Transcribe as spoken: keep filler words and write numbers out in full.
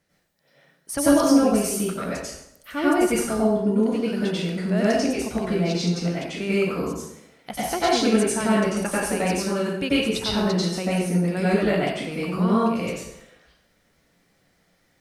So what's Norway's secret? How is this cold northerly country converting its population to electric vehicles, especially when its climate exacerbates one of the biggest challenges facing the global electric vehicle market?